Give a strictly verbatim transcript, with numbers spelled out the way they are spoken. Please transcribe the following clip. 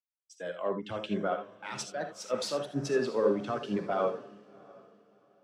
Is that, are we talking about aspects of substances, or are we talking about